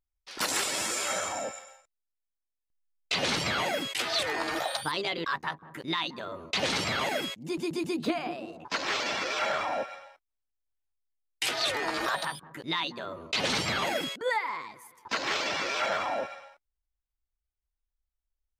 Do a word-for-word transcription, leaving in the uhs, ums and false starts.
ファイナルアタックライド ディディディディケイアタックライドブラスト